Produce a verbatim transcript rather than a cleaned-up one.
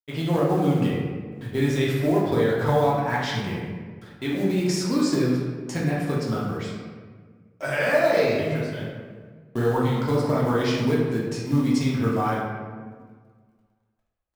Making Rebel Moon Game. It is a four-player co-op action game. It will be exclusive to Netflix members. Hey! Interesting. We're working in close collaboration with the t- movie team to provide